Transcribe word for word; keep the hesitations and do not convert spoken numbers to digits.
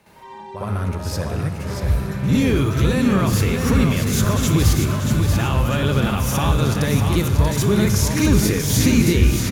one hundred percent electric. New Glenrothes Premium Scotch Whisky. Now available in our Father's Day gift box with exclusive C D.